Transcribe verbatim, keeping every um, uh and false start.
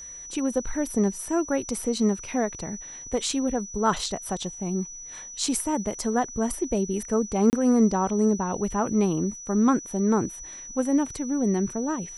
She was a person of so great decision of character that she would have blushed at such a thing. She said that to let blessed babies go dangling and dawdling about without name for months and months was enough to ruin them for life.